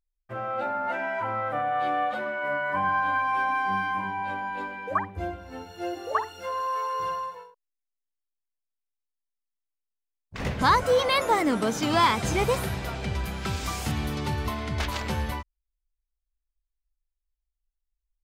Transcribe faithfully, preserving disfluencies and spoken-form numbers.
パーティーメンバーの募集はあちらです。